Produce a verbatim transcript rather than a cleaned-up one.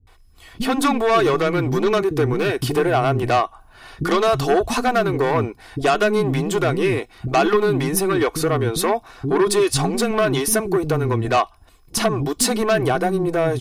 현 정부와 여당은 무능하기 때문에 기대를 안 합니다. 그러나 더욱 화가 나는 건 야당인 민주당이 말로는 민생을 역설하면서 오로지 정쟁만 일삼고 있다는 겁니다. 참 무책임한 야당입니다.